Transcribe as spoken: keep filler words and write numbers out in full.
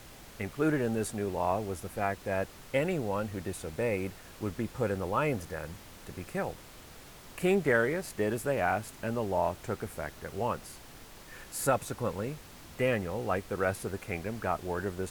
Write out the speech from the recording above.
Included in this new law was the fact that anyone who disobeyed would be put in the lion's den to be killed. King Darius did as they asked, and the law took effect at once. Subsequently, Daniel, like the rest of the kingdom, got word of this